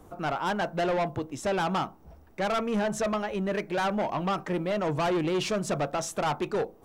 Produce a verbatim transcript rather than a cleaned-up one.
naraan at dalawamput isa lamang. Karamihan sa mga inireklamo ang mga krimen o violation sa batas trapiko.